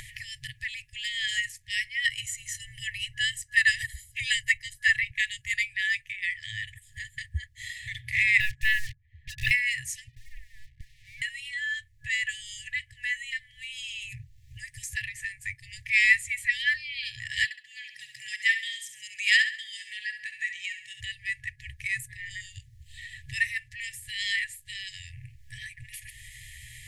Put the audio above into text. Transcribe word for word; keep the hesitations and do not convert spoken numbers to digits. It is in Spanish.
que otra película de España y sí son bonitas, pero las de Costa Rica no tienen nada que ver, la verdad. eh, eh, son comedia, pero una comedia muy, muy costarricense, como que si se va al, al público como ya más mundial no, no la entenderían totalmente, porque es como, por ejemplo, está esta, ay, ¿cómo se llama?